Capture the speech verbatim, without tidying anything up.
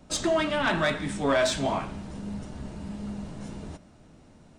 What's going on right before S one?